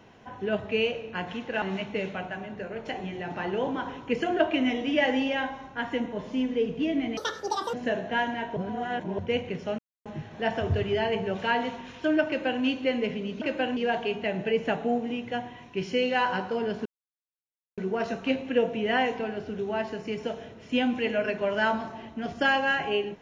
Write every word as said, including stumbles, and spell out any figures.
los que aquí trabajan en este departamento de Rocha y en La Paloma, que son los que en el día a día hacen posible y tienen interacción cercana con ustedes, que son las autoridades locales, son los que permiten definitivamente que esta empresa pública que llega a todos los uruguayos, que es propiedad de todos los uruguayos, y eso siempre lo recordamos, nos haga el